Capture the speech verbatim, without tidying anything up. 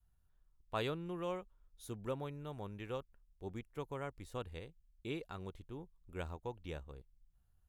পায়ন্নুৰৰ সুব্ৰমণ্য মন্দিৰত পবিত্ৰ কৰাৰ পিছতহে এই আঙঠিটো গ্ৰাহকক দিয়া হয়।